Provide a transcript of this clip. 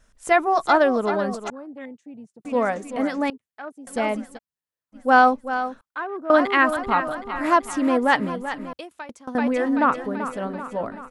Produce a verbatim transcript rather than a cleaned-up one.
Several, Several other little other ones little joined their entreaties to Flora's, and at length Elsie said, Well, well, I will go and ask Papa. Perhaps he may let me, if I tell him we are not going to sit on the floor.